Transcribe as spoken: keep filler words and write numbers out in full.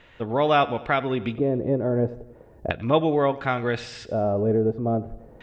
The rollout will probably begin in earnest at Mobile World Congress uh, later this month.